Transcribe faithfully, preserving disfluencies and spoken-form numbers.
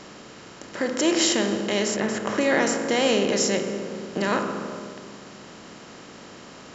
Prediction is as clear as day, is it not?